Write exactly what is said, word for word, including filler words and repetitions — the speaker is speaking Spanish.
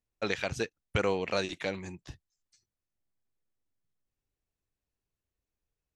alejarse, pero radicalmente.